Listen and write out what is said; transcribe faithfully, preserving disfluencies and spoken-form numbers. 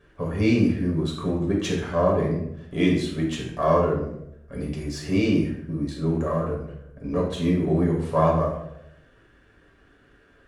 For he who was called Richard Harding is Richard Arden, and it is he who is Lord Arden, and not you or your father.